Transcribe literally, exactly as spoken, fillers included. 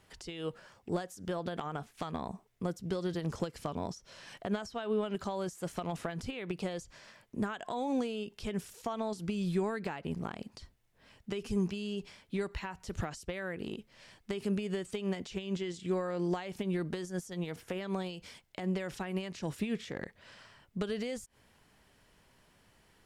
to let's build it on a funnel. Let's build it in ClickFunnels. And that's why we wanted to call this the Funnel Frontier, because not only can funnels be your guiding light, they can be your path to prosperity. They can be the thing that changes your life and your business and your family and their financial future. But it is